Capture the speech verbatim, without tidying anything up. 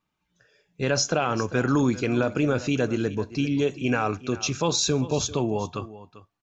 Era strano per lui che nella prima fila delle bottiglie, in alto, ci fosse un posto vuoto.